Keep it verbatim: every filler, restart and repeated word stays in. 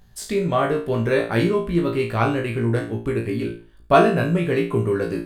Holstein மாடு போன்ற ஐரோப்பிய வகை கால்நடைகளுடன் ஒப்பிடுகையில் பல நன்மைகளைக் கொண்டுள்ளது.